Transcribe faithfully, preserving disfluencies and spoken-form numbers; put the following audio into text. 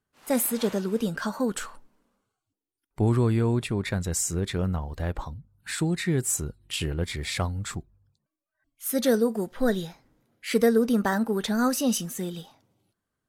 在死者的颅顶靠后处。不若幽就站在死者脑袋旁，说至此指了指伤处。死者颅骨破裂，使得颅顶板骨呈凹陷形碎裂。